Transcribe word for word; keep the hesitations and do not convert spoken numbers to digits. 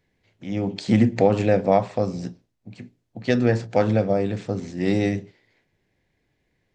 e o que ele pode levar a fazer, o que, o que a doença pode levar ele a fazer.